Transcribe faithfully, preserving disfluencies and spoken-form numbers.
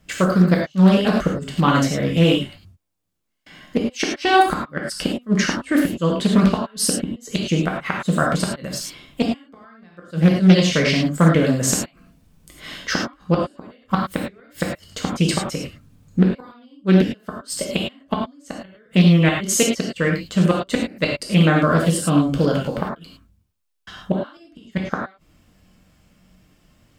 for congressionally approved monetary aid. The obstruction of Congress came from Trump's refusal to comply with subpoenas issued by the House of Representatives and barring members of his administration from doing the same. Trump was acquitted on February fifth, twenty twenty. Mitt Romney would be the first and only senator in United States history to vote to convict a member of his own political party. While the impeachment trial